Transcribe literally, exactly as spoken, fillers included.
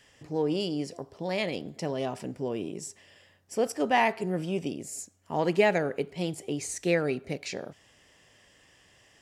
employees or planning to lay off employees. So let's go back and review these. Altogether, it paints a scary picture.